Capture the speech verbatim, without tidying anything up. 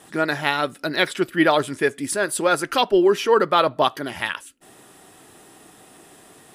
going to have an extra three dollars and fifty cents. So as a couple, we're short about a buck and a half.